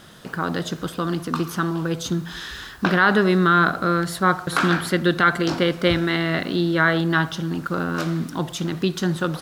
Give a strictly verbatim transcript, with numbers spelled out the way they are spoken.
Kao da će poslovnice biti samo u većim gradovima. Svakako smo se dotakli i te teme i ja i načelnik općine Pičan, s obzirom